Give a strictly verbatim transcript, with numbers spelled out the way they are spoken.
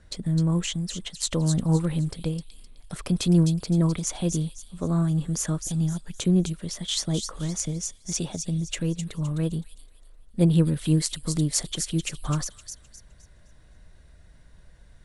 to the emotions which had stolen over him today, of continuing to notice Hetty, of allowing himself any opportunity for such slight caresses as he had been betrayed into already. Then he refused to believe such a future possible.